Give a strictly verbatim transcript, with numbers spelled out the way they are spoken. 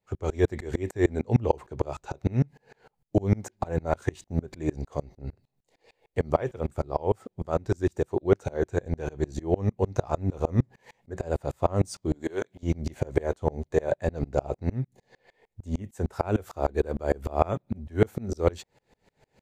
präparierte Geräte in den Umlauf gebracht hatten und alle Nachrichten mitlesen konnten. Im weiteren Verlauf wandte sich der Verurteilte in der Revision unter anderem mit einer Verfahrensrüge gegen die Verwertung der N M-Daten. Die zentrale Frage dabei war, dürfen solche